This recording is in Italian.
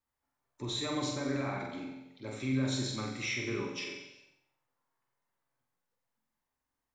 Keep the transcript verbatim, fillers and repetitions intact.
Possiamo stare larghi, la fila si smaltisce veloce.